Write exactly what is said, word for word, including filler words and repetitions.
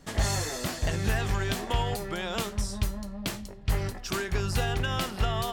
and every moment triggers an alarm.